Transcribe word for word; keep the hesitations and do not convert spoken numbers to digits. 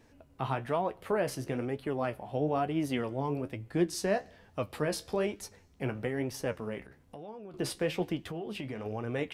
A hydraulic press is going to make your life a whole lot easier, along with a good set of press plates and a bearing separator. Along with the specialty tools, you're going to want to make